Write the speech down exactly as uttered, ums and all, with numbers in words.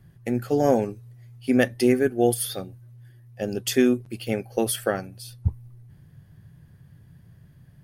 In Cologne, he met David Wolfson, and the two became close friends.